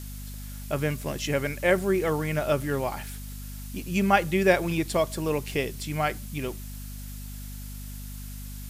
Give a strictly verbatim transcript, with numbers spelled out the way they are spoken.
of influence you have in every arena of your life. You, you might do that when you talk to little kids. You might, you know,